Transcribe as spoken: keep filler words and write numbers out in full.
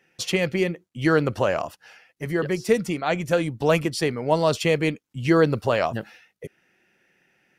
champion, you're in the playoff. If you're a yes. Big Ten team, I can tell you blanket statement, one loss champion, you're in the playoff. Yep.